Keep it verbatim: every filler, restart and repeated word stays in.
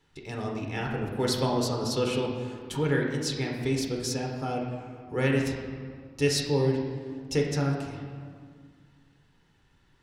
And on the app, and of course follow us on the social, Twitter, Instagram, Facebook, SoundCloud, Reddit, Discord, TikTok.